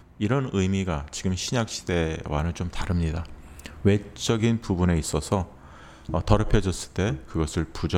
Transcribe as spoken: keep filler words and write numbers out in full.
이런 의미가 지금 신약시대와는 좀 다릅니다. 외적인 부분에 있어서 더럽혀졌을 때 그것을 부정